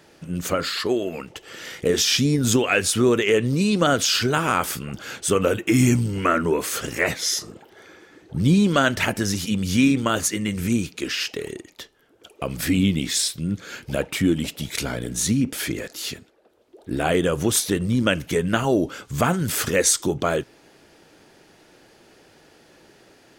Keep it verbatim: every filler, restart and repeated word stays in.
verschont. Es schien so, als würde er niemals schlafen, sondern immer nur fressen. Niemand hatte sich ihm jemals in den Weg gestellt. Am wenigsten natürlich die kleinen Seepferdchen. Leider wusste niemand genau, wann Frescobaldi